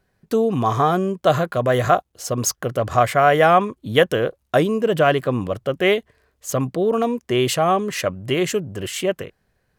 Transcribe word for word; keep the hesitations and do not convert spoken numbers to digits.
तु महान्तः कवयः संस्कृतभाषायां यत् ऐन्द्रजालिकं वर्तते सम्पूर्णं तेषां शब्देषु दृश्यते